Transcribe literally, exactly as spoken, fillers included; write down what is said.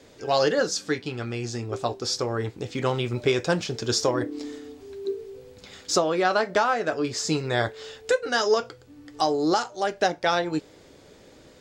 while it is freaking amazing without the story, if you don't even pay attention to the story. So yeah, that guy that we've seen there, didn't that look a lot like that guy we...